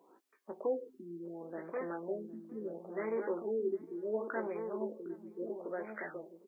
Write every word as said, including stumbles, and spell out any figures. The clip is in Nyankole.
Okwesiimuura nikimanya nti niwe obwire obu wakaamenyeho obuzibu orikubazitaho.